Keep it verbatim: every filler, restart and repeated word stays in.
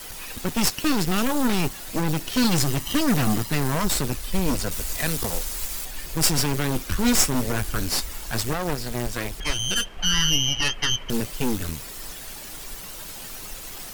But these keys not only were the keys of the kingdom, but they were also the keys of the temple. This is a very priestly reference, as well as it is a in the kingdom.